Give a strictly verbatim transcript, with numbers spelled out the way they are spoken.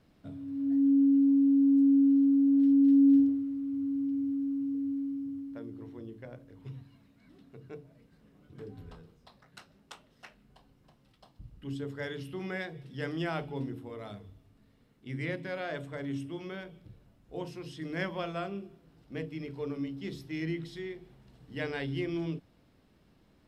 Та микрофонника. Τους ευχαριστούμε για μια ακόμη φορά. Ιδιαίτερα ευχαριστούμε όσους συνέβαλαν με την οικονομική στήριξη για να γίνουν